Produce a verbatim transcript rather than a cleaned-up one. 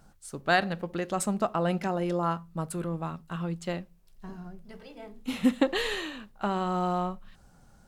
Super, nepoplitla som to. Alenka Lejla Mazurová. Ahojte. Ahoj. Dobrý den. uh,